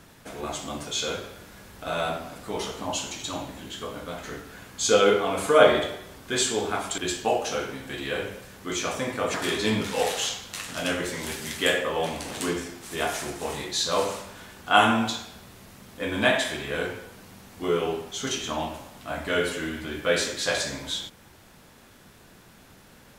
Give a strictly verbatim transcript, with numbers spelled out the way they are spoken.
for the last month or so. Uh, of course I can't switch it on because it's got no battery. So I'm afraid this will have to be this box opening video, which I think I've shared in the box and everything that you get along with the actual body itself. And in the next video we'll switch it on and go through the basic settings.